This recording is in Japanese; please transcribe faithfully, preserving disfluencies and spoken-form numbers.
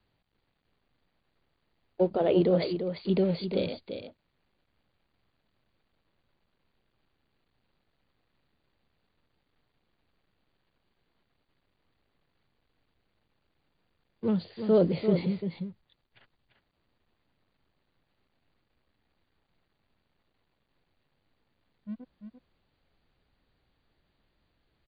ここから移動し、移動し、移動して、まあ、そうですね。